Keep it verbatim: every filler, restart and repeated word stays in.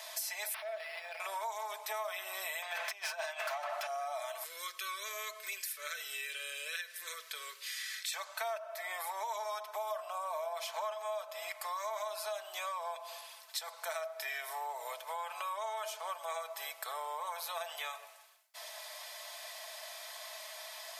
Szép-fehér lódjaim, tizenketten voltak, mind fehérek voltak. Csak kettő volt barna, s harmadik az anyja. Csak kettő volt barna, s harmadik az anyja.